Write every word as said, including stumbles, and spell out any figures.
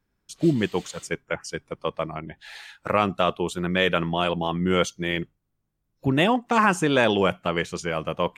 kummitukset sitten, sitten tota noin, niin rantautuu sinne meidän maailmaan myös, niin kun ne on vähän silleen luettavissa sieltä, että okei,